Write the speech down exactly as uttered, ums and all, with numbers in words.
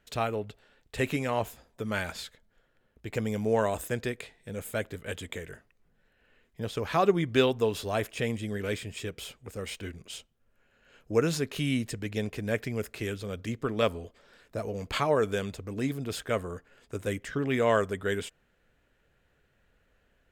titled Taking Off the Mask, Becoming a More Authentic and Effective Educator. You know, so how do we build those life-changing relationships with our students? What is the key to begin connecting with kids on a deeper level that will empower them to believe and discover that they truly are the greatest?